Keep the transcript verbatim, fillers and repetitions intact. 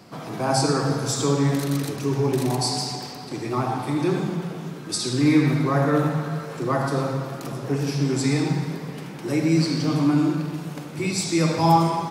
Ambassador and Custodian of the Two Holy Mosques to the United Kingdom, Mister Neil McGregor, Director of the British Museum, ladies and gentlemen, peace be upon